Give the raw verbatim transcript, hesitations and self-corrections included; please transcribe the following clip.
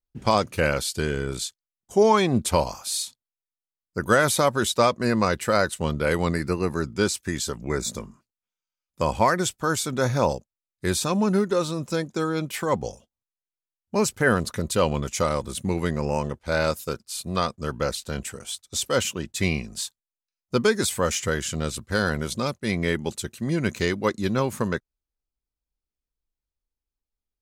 podcast is Coin Toss. The grasshopper stopped me in my tracks one day when he delivered this piece of wisdom. The hardest person to help is someone who doesn't think they're in trouble. Most parents can tell when a child is moving along a path that's not in their best interest, especially teens. The biggest frustration as a parent is not being able to communicate what you know from